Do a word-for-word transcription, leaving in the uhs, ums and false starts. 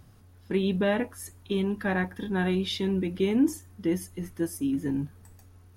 Friedberg's in-character narration begins: "This is the season".